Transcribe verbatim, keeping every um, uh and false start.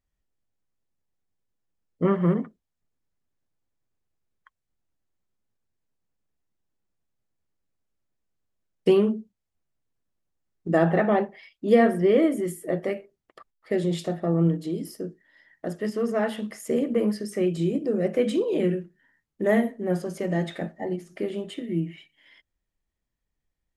Uhum. Sim, dá trabalho. E às vezes, até que a gente está falando disso, as pessoas acham que ser bem-sucedido é ter dinheiro, né? Na sociedade capitalista que a gente vive.